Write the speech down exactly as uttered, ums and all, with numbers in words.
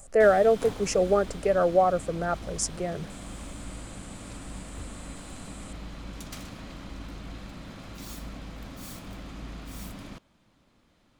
There, I don't think we shall want to get our water from that place again.